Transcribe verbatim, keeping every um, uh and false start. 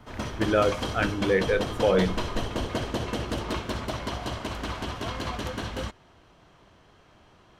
billet, and later foil.